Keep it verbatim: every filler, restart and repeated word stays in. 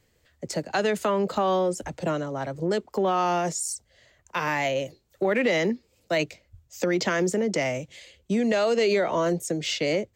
I took other phone calls. I put on a lot of lip gloss. I ordered in like three times in a day. You know that you're on some shit